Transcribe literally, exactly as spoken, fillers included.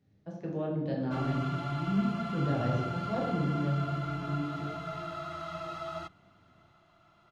Was geworden mit der Name? Und der weiß ich bis heute nicht mehr.